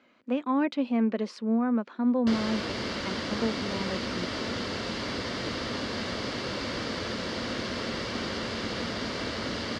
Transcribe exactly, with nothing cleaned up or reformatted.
They are to him but a swarm of humble-minded and humble-mannered people.